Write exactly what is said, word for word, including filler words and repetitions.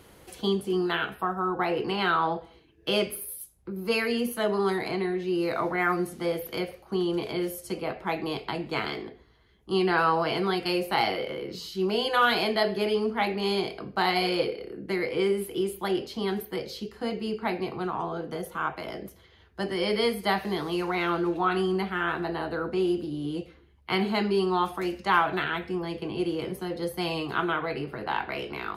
painting that for her right now. It's very similar energy around this if Queen is to get pregnant again, you know, and like I said, she may not end up getting pregnant, but there is a slight chance that she could be pregnant when all of this happens. But it is definitely around wanting to have another baby and him being all freaked out and acting like an idiot instead of just saying, I'm not ready for that right now.